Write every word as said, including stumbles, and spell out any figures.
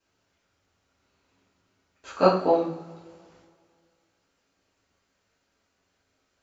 в каком